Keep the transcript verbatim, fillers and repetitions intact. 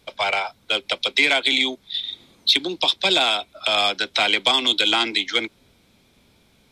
لپاره دلته په دې راغلی یو چې موږ په خپله د طالبانو د لاندې ژوند